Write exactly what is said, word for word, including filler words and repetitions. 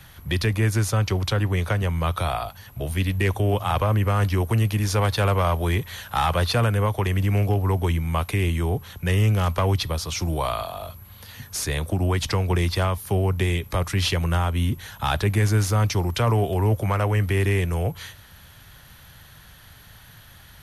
bitegeezezza nti obutali bwenkanya mu maka buviiriddeko abaami bangi okunyigiriza bakyala baabwe, abakyala ne bakola emirimu ng'obulogoyi mu maka eyo naye nga mpawo kibasasulwa. Senkulu w'ekitongole ekya Ford Patricia Munabi ategeezezza nti olutalo olw'okumalawo embeera eno